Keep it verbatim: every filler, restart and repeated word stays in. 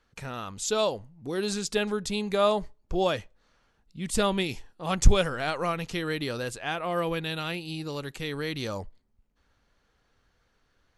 com. So, where does this Denver team go? Boy, you tell me on Twitter, at Ronnie K Radio. That's at R O N N I E, the letter K Radio.